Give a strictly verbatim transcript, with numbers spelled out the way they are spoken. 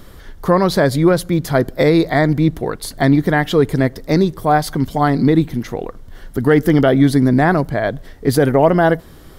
Khronos has U S B Type A and B ports, and you can actually connect any class-compliant MIDI controller. The great thing about using the NanoPad is that it automatically